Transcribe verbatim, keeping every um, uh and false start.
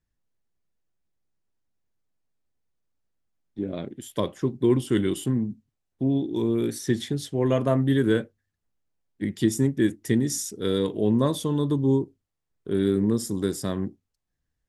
Ya üstad çok doğru söylüyorsun. Bu e, seçkin sporlardan biri de e, kesinlikle tenis. E, ondan sonra da bu e, nasıl desem